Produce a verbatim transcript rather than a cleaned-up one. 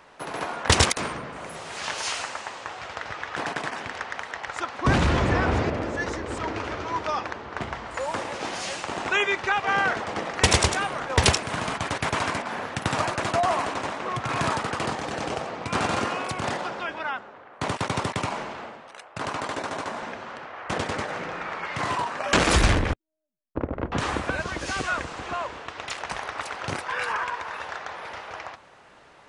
Suppress those ambush positions so we can move up! Leaving cover! Leaving cover!